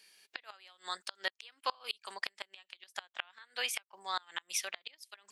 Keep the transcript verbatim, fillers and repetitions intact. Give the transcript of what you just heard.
pero había un montón de tiempo y como que entendían que yo estaba trabajando y se acomodaban a mis horarios. Fueron